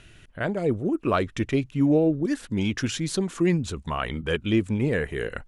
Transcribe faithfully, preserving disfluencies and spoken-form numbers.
And I would like to take you all with me to see some friends of mine that live near here.